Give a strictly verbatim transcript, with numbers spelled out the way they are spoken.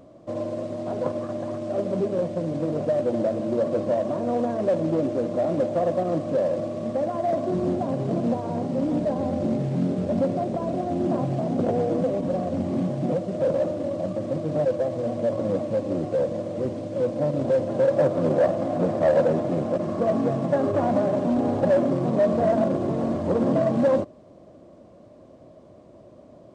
I believe anything to do with that in W S S R. nine oh nine W S S R, the Telephone Show. The Buffalo Company of Toledo, which performed best for everyone this holiday season.